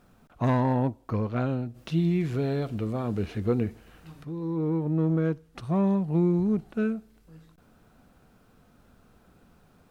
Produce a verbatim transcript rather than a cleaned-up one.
Encore un petit verre de vin, ben c'est connu, pour nous mettre en route.